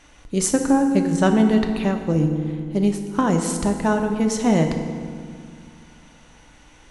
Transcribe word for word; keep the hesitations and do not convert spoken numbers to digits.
Isaka examined it carefully, and his eyes stuck out of his head.